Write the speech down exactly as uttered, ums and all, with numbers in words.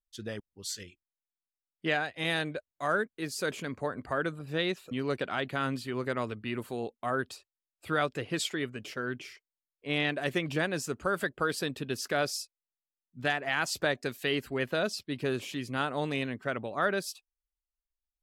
today. We'll see. Yeah. And art is such an important part of the faith. You look at icons, you look at all the beautiful art throughout the history of the church. And I think Jen is the perfect person to discuss that aspect of faith with us, because she's not only an incredible artist,